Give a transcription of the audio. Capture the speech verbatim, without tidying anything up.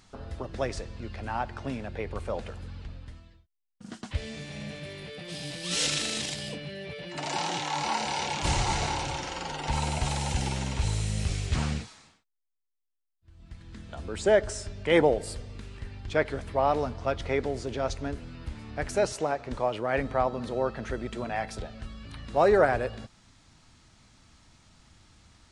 replace it. You cannot clean a paper filter. Number six, cables. Check your throttle and clutch cables adjustment. Excess slack can cause riding problems or contribute to an accident. While you're at it,